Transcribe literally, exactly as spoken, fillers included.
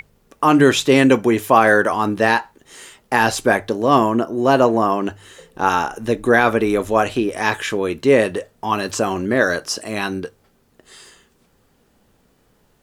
understandably fired on that aspect alone, let alone uh, the gravity of what he actually did on its own merits. And